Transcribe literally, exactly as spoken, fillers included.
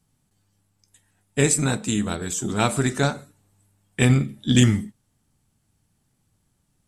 Es nativa de Sudáfrica en Limpopo.